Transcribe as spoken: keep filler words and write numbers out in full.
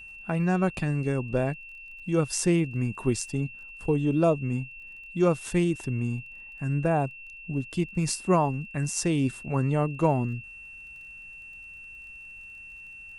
I never can go back. You have saved me, Christy, for you love me. You have faith in me, and that will keep me strong and safe when you're gone.